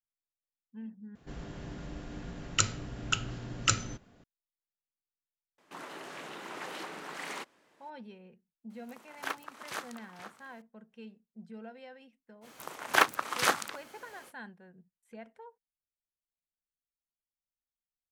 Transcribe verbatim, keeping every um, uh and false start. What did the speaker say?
Ujú. Oye, yo me quedé muy impresionada, ¿sabes? Porque yo lo había visto, eh, fue Semana Santa, ¿cierto?